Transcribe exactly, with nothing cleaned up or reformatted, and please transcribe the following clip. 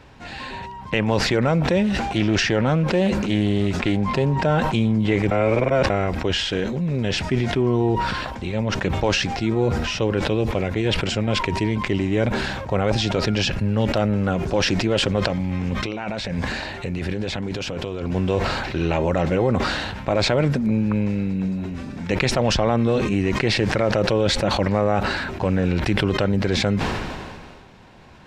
emocionante, ilusionante y que intenta inyectar pues un espíritu, digamos que positivo, sobre todo para aquellas personas que tienen que lidiar con a veces situaciones no tan positivas o no tan claras en, en diferentes ámbitos, sobre todo del mundo laboral. Pero bueno, para saber mmm, de qué estamos hablando y de qué se trata toda esta jornada con el título tan interesante